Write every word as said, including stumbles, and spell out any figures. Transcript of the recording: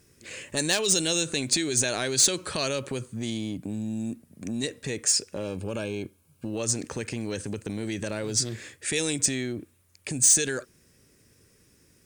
And that was another thing, too, is that I was so caught up with the n- nitpicks of what I wasn't clicking with with the movie that I was mm-hmm. failing to consider